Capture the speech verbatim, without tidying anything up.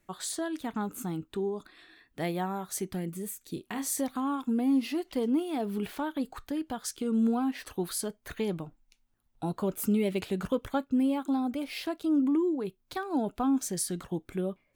seuls quarante-cinq tours. D'ailleurs, c'est un disque qui est assez rare, mais je tenais à vous le faire écouter parce que moi, je trouve ça très bon. On continue avec le groupe rock néerlandais Shocking Blue, et quand on pense à ce groupe-là,